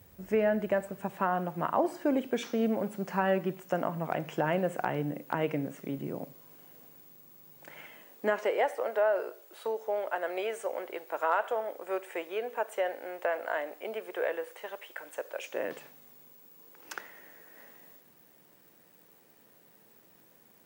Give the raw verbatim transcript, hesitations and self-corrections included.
werden die ganzen Verfahren nochmal ausführlich beschrieben und zum Teil gibt es dann auch noch ein kleines eigenes Video. Nach der Erstuntersuchung, Anamnese und eben Beratung wird für jeden Patienten dann ein individuelles Therapiekonzept erstellt.